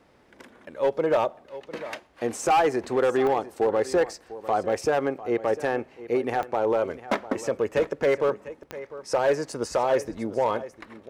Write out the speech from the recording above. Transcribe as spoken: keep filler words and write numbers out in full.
and open it up, open it up, and size it to whatever you want, four by six, five by seven, eight by ten, eight and a half by eleven. You simply take the paper, size it to the size that you want,